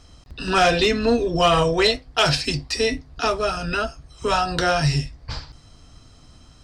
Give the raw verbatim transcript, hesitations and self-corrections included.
mwalimu wawe afite abana bangahe?